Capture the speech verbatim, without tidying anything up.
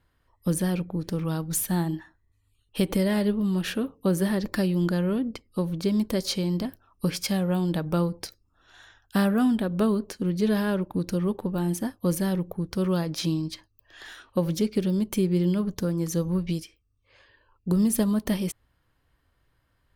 oza aha ruguuto rwa Busaana. Hetera ahari bumosho oze ahari Kayunga road ovuge mita kyenda ohike aha roundabout. Aha roundabout rugira aha ruguuto rw'okubanza oze aha ruguuto rwa Jinja ovuge kiromita ibiri n'obutonyezo bubiri. Gumizamu otahe